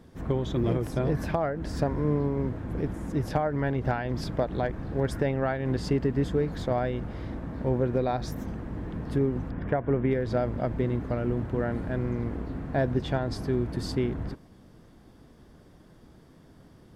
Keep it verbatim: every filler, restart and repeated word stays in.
Of course, in the it's, hotel. It's hard. Some it's it's hard many times, but like we're staying right in the city this week, so I over the last two couple of years I've I've been in Kuala Lumpur and, and had the chance to to see it.